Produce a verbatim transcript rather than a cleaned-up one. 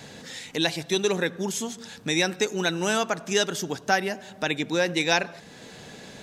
en la gestión de los recursos mediante una nueva partida presupuestaria para que puedan llegar